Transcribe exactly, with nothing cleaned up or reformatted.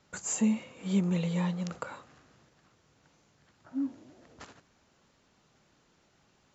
огурцы емельяненко